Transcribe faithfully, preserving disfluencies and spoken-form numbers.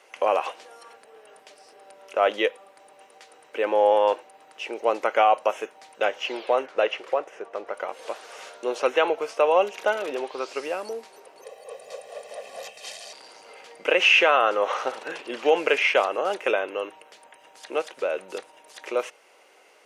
Voilà. Dai. Apriamo cinquanta k. Dai, cinquanta, dai, cinquanta, settanta k. Non saltiamo questa volta. Vediamo cosa troviamo. Bresciano. Il buon Bresciano. Anche Lennon. Not bad. Class